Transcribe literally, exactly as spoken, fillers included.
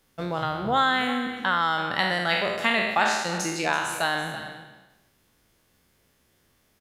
one-on-one? Um, and then like what kind of questions did you ask them?